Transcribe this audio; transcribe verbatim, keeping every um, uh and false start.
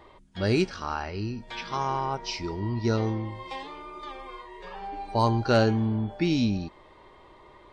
莓苔插琼英，芳根碧